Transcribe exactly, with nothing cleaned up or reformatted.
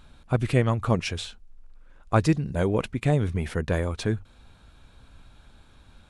I became unconscious. I didn't know what became of me for a day or two.